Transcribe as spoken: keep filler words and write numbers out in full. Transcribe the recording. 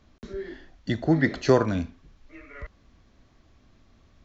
и кубик черный